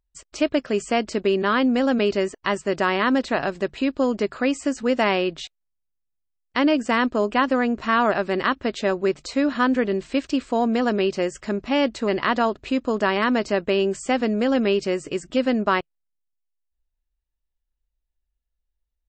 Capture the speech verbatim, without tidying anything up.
typically said to be nine millimeters, as the diameter of the pupil decreases with age. An example gathering power of an aperture with two hundred fifty-four millimeters compared to an adult pupil diameter being seven millimeters is given by